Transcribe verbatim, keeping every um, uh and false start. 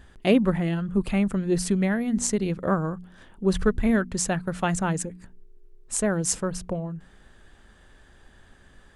Abraham, who came from the Sumerian city of Ur, was prepared to sacrifice Isaac, Sarah's firstborn.